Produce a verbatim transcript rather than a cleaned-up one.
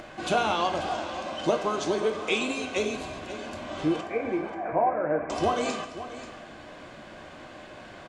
Town. Clippers lead it eighty-eight to eighty. Carter has twenty.